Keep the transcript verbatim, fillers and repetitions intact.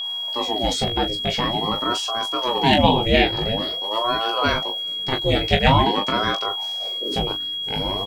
Adesso infatti speciale. Eh, no, via. Per cui anche abbiamo insomma eh,